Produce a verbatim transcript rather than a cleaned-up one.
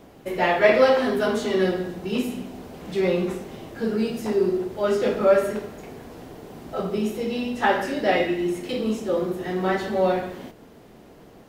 That regular consumption of these drinks could lead to osteoporosis, obesity, type two diabetes, kidney stones, and much more.